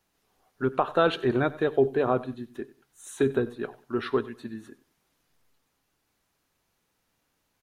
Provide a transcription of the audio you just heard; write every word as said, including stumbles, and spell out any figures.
Le partage et l'interopérabilité, c'est-à-dire le choix d'utiliser.